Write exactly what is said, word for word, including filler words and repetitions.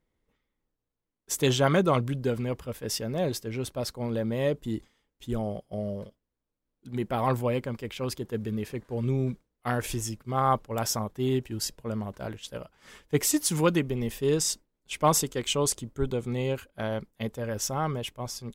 c'était jamais dans le but de devenir professionnel. C'était juste parce qu'on l'aimait, puis, puis on, on, mes parents le voyaient comme quelque chose qui était bénéfique pour nous, un, physiquement, pour la santé, puis aussi pour le mental, et cetera. Fait que si tu vois des bénéfices, je pense que c'est quelque chose qui peut devenir euh, intéressant, mais je pense que c'est une,